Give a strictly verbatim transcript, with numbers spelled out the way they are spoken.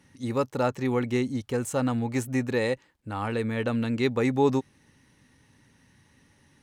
ಇವತ್ತ್ ರಾತ್ರಿ ಒಳ್ಗೆ ಈ ಕೆಲ್ಸನ ಮುಗಿಸ್ದಿದ್ರೆ ನಾಳೆ ಮೇಡಮ್ ನಂಗೆ ಬೈಬೋದು.